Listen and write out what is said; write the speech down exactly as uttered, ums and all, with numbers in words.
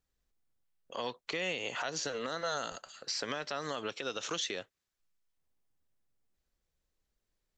اوكي، حاسس ان انا سمعت عنه قبل كده، ده في روسيا.